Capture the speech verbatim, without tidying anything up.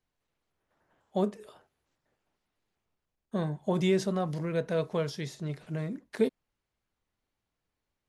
어디, 어, 어디에서나 물을 갖다가 구할 수 있으니까는 그